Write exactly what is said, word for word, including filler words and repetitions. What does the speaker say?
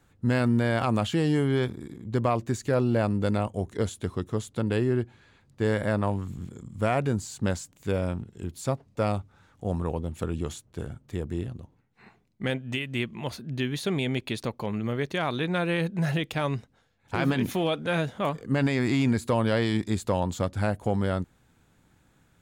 Men eh, annars är ju de baltiska länderna och Östersjökusten, det är ju det är en av världens mest eh, utsatta områden för just eh, T B E då. Men det, det måste, du är så med mycket i Stockholm, man vet ju aldrig när det, när det kan Nej, men, få... Ja. Men i, i innerstan, jag är i stan så att här kommer jag